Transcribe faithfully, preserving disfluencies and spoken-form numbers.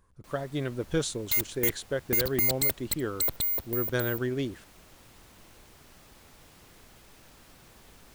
The cracking of the pistols, which they expected every moment to hear, would have been a relief.